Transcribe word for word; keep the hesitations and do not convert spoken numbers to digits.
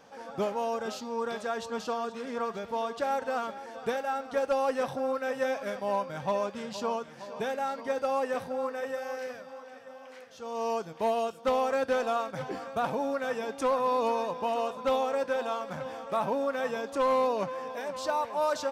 دوباره شور جشن و شادی رو به پا کردم. دلم گدای خونه امام هادی شد، دلم گدای خونه شد. بازدار دلم بهونه تو، بازدار دلم بهونه تو. امشب عاشق